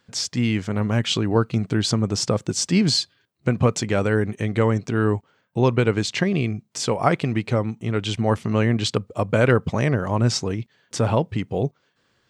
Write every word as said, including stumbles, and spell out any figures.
Steve, and I'm actually working through some of the stuff that Steve's been put together and, and going through a little bit of his training so I can become, you know, just more familiar and just a, a better planner, honestly, to help people.